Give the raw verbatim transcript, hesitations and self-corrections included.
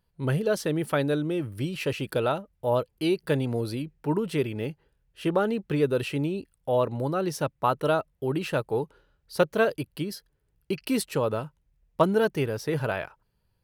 महिला सेमीफ़ाइनल में वी शशिकला और ए कनिमोझी, पुडुचेरी ने शिबानी प्रियदर्शिनी और मोनालिसा पात्रा, ओडिशा को सत्रह इक्कीस, इक्कीस चौदह, पंद्रह तेरह से हराया।